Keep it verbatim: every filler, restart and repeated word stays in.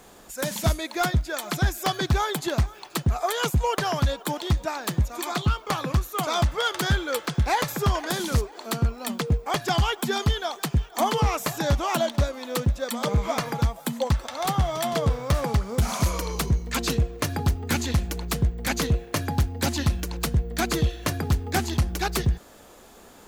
Say Sammy Ganja, say Sammy Ganja. Oh yeah, slow down, a coding diet. Tu vas l'emballer, on sort. Ça peut mêler, exo mêler. Ah, j'aimerais Jamina. On va se doit aller Jamina. J'aimerais pas la fuck. Oh, catch it, catch it, catch it, catch it, catch it, catch it, catch it.